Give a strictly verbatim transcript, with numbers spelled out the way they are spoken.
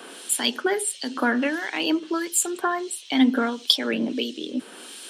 Cyclist, a gardener I employed sometimes, and a girl carrying a baby.